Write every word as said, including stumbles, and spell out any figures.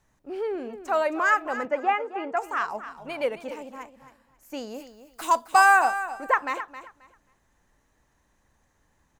เชยมากเดี๋ยวมันจะแย่งซีนเจ้าสาวนี่เดี๋ยวคิดให้คิดให้สีคอปเปอร์รู้จักไหม